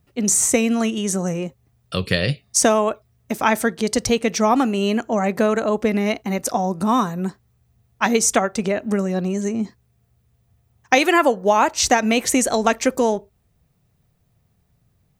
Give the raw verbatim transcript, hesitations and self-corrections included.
insanely easily. Okay. So if I forget to take a Dramamine or I go to open it and it's all gone, I start to get really uneasy. I even have a watch that makes these electrical